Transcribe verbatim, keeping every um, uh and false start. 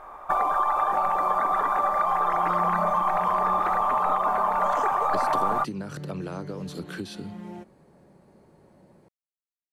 Es dreut die Nacht am Lager unserer Küsse.